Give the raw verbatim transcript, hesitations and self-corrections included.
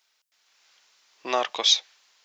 наркос